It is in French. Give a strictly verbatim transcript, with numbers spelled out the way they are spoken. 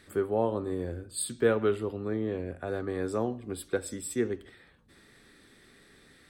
Vous pouvez voir, on est euh, superbe journée euh, à la maison. Je me suis placé ici avec